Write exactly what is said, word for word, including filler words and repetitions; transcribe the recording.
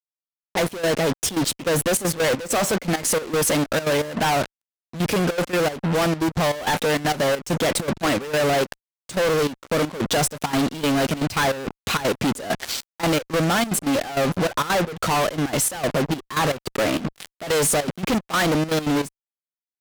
I feel like I teach, because this is where, this also connects to what you were saying earlier about you can go through like one loophole after another to get to a point where you're like totally quote unquote justifying eating like an entire pie of pizza. And it reminds me of what I would call in myself like the addict brain. That is like, you can find a million ways